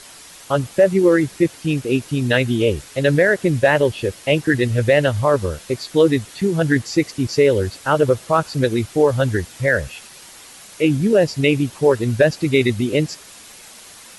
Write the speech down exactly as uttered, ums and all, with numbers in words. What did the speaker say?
On February fifteenth eighteen ninety-eight, an American battleship, anchored in Havana Harbor, exploded. two hundred sixty sailors, out of approximately four hundred, perished. A U S Navy court investigated the incident.